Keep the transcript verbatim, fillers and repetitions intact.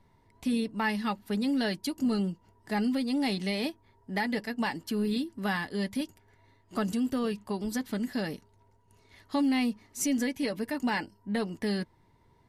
thì bài học với những lời chúc mừng gắn với những ngày lễ đã được các bạn chú ý và ưa thích. Còn chúng tôi cũng rất phấn khởi. Hôm nay xin giới thiệu với các bạn động từ